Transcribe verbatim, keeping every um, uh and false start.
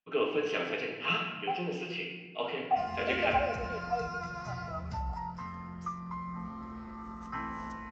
跟我分享才见啊，有这个事情 ，OK， 再去看。